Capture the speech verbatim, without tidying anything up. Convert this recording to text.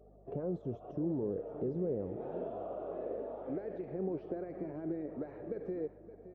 Cancer's tumor is real. وجه مشترک همه وحدت